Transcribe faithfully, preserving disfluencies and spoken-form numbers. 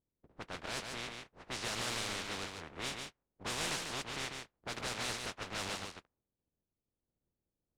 Фотографии, физиономии живых людей бывали случаи, когда вместо одного музыканта